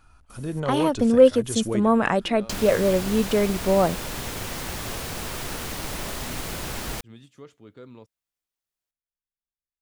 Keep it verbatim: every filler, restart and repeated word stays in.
I didn't know I what have to been think. wicked since waited. the moment I tried to get rid of you, dirty boy. Je me dis, tu vois, je pourrais quand même lancer.